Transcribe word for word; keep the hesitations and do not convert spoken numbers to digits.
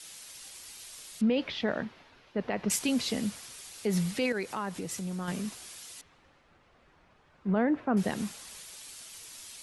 Make sure that that distinction is very obvious in your mind. Learn from them.